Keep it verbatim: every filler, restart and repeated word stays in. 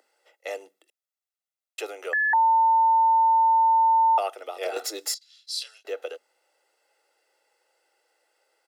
and each other and go talking about yeah. that. It's it's serendipitous.